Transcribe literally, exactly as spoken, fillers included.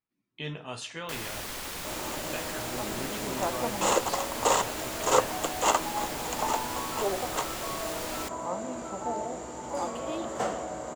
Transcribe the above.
In Australia, Becker originally broadcast on